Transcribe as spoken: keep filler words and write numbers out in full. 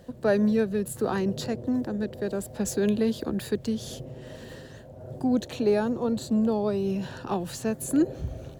Bei mir willst du einchecken, damit wir das persönlich und für dich gut klären und neu aufsetzen.